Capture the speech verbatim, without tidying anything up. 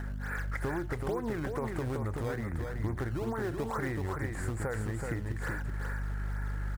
что вы-то поняли то, что вы натворили. Вы придумали эту хрень, эти социальные сети.